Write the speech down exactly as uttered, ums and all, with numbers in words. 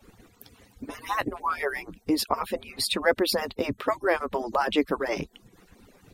Manhattan wiring is often used to represent a programmable logic array.